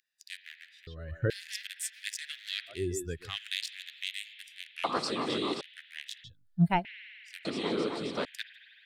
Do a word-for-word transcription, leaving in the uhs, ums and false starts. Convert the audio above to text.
Where I heard is the combination of the meeting between okay. If you, if you like